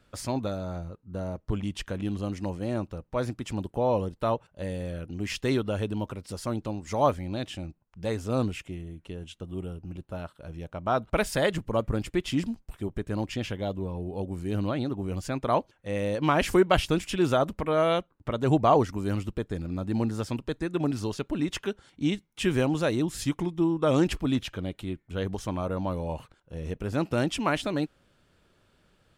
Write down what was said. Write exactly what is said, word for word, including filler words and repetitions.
da, da política ali nos anos noventa, pós-impeachment do Collor e tal, é, no esteio da redemocratização, então jovem, né, tinha dez anos que, que a ditadura militar havia acabado, precede o próprio antipetismo, porque o P T não tinha chegado ao, ao governo ainda, o governo central, é, mas foi bastante utilizado para para derrubar os governos do P T, né? Na demonização do P T, demonizou-se a política e tivemos aí o ciclo do, da antipolítica, né, que Jair Bolsonaro é o maior é, representante, mas também